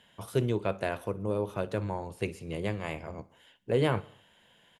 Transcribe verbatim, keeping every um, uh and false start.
ขึ้นอยู่กับแต่ละคนด้วยว่าเขาจะมองสิ่งสิ่งนี้ยังไงครับผมและอย่าง